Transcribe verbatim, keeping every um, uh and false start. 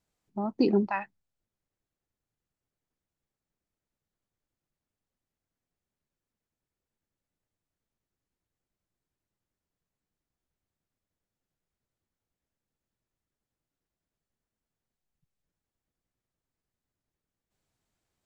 Có tiện không ta?